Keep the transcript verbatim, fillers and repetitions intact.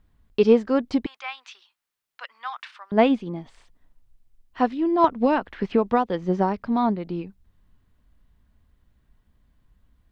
It is good to be dainty, but not from laziness. Have you not worked with your brothers as I commanded you?"